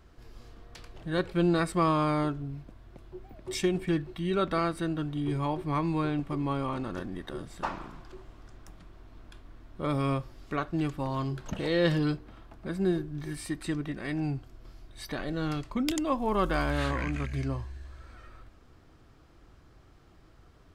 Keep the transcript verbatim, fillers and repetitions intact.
Jetzt, wenn erstmal schön viele Dealer da sind und die Haufen haben wollen von Marihuana, dann geht das. Äh, Platten gefahren. Hey, was ist denn das jetzt hier mit den einen? Ist der eine Kunde noch oder der unser Dealer?